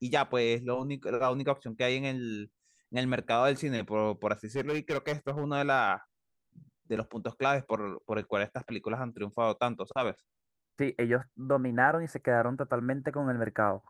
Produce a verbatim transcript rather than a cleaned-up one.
y ya, pues es lo único, la única opción que hay en el, en el mercado del cine, por, por así decirlo, y creo que esto es uno de, la, de los puntos claves por, por el cual estas películas han triunfado tanto, ¿sabes? Sí, ellos dominaron y se quedaron totalmente con el mercado.